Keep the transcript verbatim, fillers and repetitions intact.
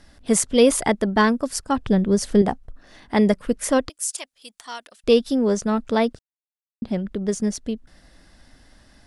His place at the Bank of Scotland was filled up, and the quixotic step he thought of taking was not likely to lead him to business people.